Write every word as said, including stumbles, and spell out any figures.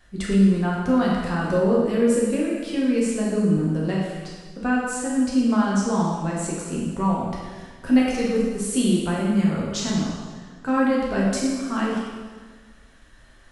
Between Minato and Kado, there is a very curious lagoon on the left, about seventeen miles long by sixteen broad, connected with the sea by a narrow channel, guarded by two high